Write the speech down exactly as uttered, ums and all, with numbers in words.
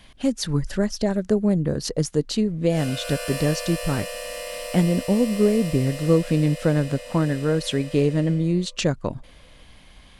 Heads were thrust out of the windows as the two vanished up the dusty pike, and an old graybeard loafing in front of the corner grocery gave an amused chuckle.